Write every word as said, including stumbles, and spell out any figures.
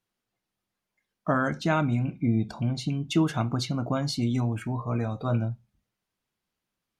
而家明与童心纠缠不清的关系又如何了断呢？